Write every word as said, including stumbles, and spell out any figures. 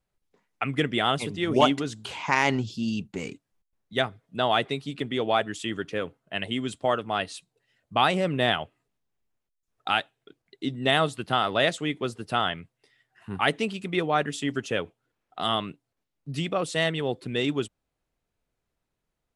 I'm going to be honest and with you. What he was, can he be? Yeah, no, I think he can be a wide receiver too. And he was part of my, buy him now. I, it, now's the time. Last week was the time. Hmm. I think he can be a wide receiver too. Um, Deebo Samuel to me was